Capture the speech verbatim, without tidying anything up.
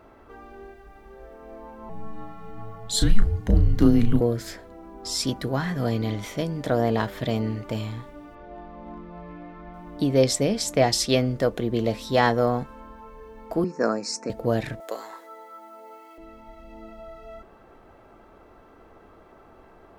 Soy un punto de luz situado en el centro de la frente. Y desde este asiento privilegiado, cuido este cuerpo.